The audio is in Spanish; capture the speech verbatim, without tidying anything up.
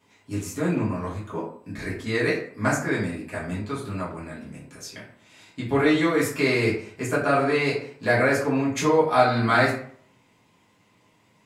Y el sistema inmunológico requiere, más que de medicamentos, de una buena alimentación. Y por ello es que esta tarde le agradezco mucho al maestro